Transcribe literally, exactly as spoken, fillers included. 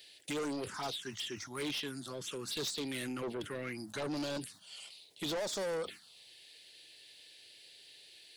dealing with hostage situations, also assisting in overthrowing government. He's also